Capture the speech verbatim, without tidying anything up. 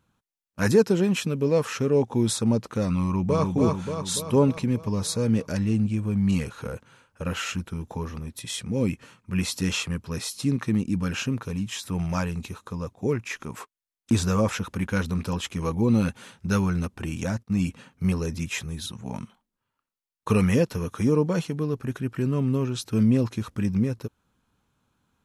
Одета женщина была в широкую самотканую рубаху, рубаху с тонкими полосами оленьего меха, расшитую кожаной тесьмой, блестящими пластинками и большим количеством маленьких колокольчиков, издававших при каждом толчке вагона довольно приятный мелодичный звон. Кроме этого, к ее рубахе было прикреплено множество мелких предметов,